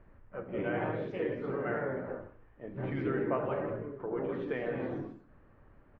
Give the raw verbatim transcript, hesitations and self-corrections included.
of the United States of America and to the republic for which it stands,